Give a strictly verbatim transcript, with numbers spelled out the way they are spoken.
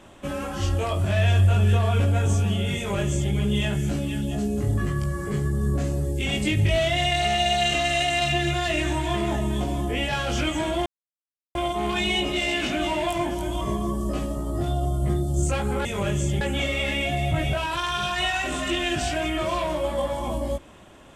Что это только снилось мне. И теперь наяву я живу и не живу. Сохранилась нить, пытаясь тишину.